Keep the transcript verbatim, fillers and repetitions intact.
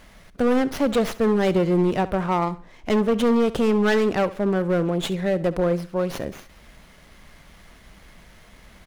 The lamps had just been lighted in the upper hall, and Virginia came running out from her room when she heard the boys' voices.